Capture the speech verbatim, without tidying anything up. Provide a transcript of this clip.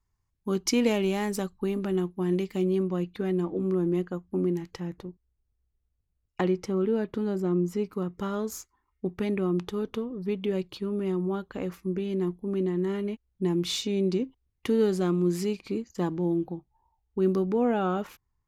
Otile alianza kuimba na kuandika nyimbo akiwa na umri wa miaka kumi na tatu. Aliteuliwa tuzo za muziki wa Pulse, Upendo wa Mtoto, video ya kiume ya mwaka elfu mbili na kumi na nane na mshindi tuzo za muziki za Bongo. Wimbo bora wa